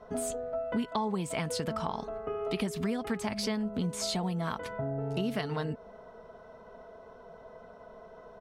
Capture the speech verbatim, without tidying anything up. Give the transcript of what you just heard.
We always answer the call, because real protection means showing up, even when